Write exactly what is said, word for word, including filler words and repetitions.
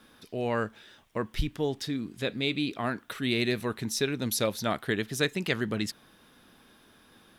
or or people to that maybe aren't creative or consider themselves not creative, because I think everybody's